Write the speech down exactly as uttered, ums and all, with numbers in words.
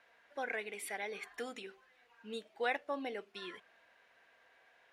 por regresar al estudio, mi cuerpo me lo pide.